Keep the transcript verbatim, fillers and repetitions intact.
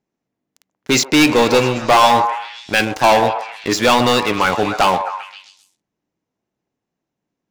Crispy golden brown mantou is well known in my hometown.